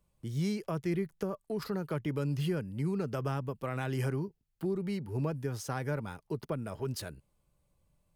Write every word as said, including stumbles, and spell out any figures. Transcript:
यी अतिरिक्त उष्णकटिबन्धीय न्यून दबाव प्रणालीहरू पूर्वी भूमध्य सागरमा उत्पन्न हुन्छन्।